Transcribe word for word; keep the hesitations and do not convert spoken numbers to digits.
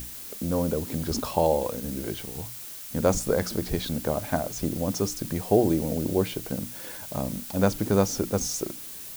knowing that we can just call an individual. You know, that's the expectation that God has. He wants us to be holy when we worship Him, um, and that's because that's that's